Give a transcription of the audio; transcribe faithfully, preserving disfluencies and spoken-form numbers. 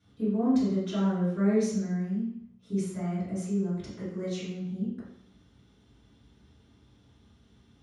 "You wanted a jar of rosemary," he said as he looked at the glittering heap.